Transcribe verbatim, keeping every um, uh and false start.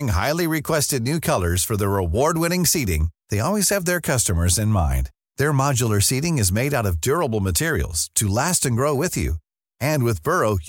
highly requested new colors for their award-winning seating, they always have their customers in mind. Their modular seating is made out of durable materials to last and grow with you. And with Burrow,